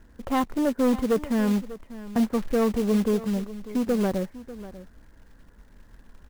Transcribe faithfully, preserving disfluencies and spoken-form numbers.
The captain agreed to the terms and fulfilled his engagement to the letter.